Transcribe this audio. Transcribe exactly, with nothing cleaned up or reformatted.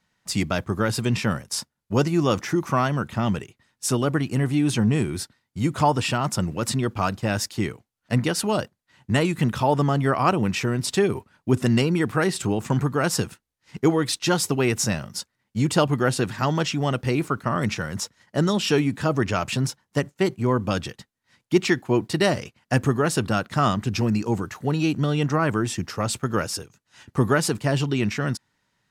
To you by Progressive Insurance. Whether you love true crime or comedy, celebrity interviews or news, you call the shots on what's in your podcast queue. And guess what? Now you can call them on your auto insurance too with the Name Your Price tool from Progressive. It works just the way it sounds. You tell Progressive how much you want to pay for car insurance, and they'll show you coverage options that fit your budget. Get your quote today at Progressive dot com to join the over twenty-eight million drivers who trust Progressive. Progressive Casualty Insurance.